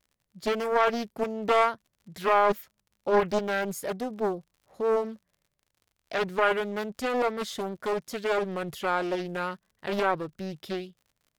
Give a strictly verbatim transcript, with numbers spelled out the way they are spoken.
ꯖꯅꯨꯋꯥꯔꯤ ꯀꯨꯟꯗ draft ordinance ꯑꯗꯨꯕꯨ home, environmental ꯑꯃꯁꯨꯡ ꯀꯜꯆꯔꯦꯜ ꯃꯟꯇ꯭ꯔꯥꯂꯌꯅ ꯑꯌꯥꯕ ꯄꯤꯈꯤ꯫